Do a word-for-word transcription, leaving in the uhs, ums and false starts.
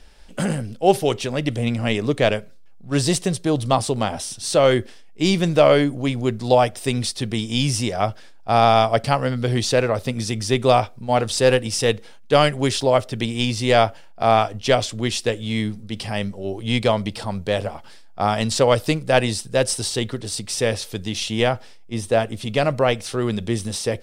or fortunately, depending on how you look at it, resistance builds muscle mass. So even though we would like things to be easier, uh, I can't remember who said it. I think Zig Ziglar might have said it. He said, don't wish life to be easier. Uh, just wish that you became, or you go and become better. Uh, and so I think that is that's the secret to success for this year, is that if you're going to break through in the business sector,